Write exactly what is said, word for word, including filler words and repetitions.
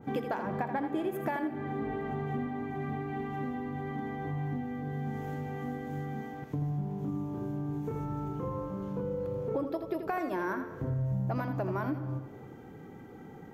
Kita angkat dan tiriskan. Untuk cukanya, teman-teman,